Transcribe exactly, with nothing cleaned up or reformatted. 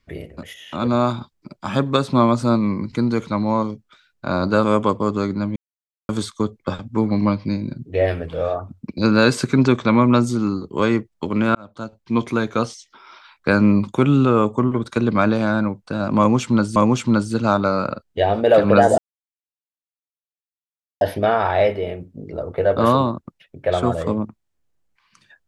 يعني مش. انا احب اسمع مثلا كندريك لامار. آه، ده رابر برضه اجنبي. ترافيس سكوت بحبهم هما الاتنين يعني. جامد اه. ده لسه كندريك لامار منزل قريب اغنيه بتاعت نوت لايك اس. كان كل كله بيتكلم عليها يعني وبتاع، ما مش منزل ما مش منزلها على. يا عم لو كان كده ابقى منزل. اسمعها عادي يعني، لو كده ابقى اشوف اه. الكلام على شوفها ايه. بقى.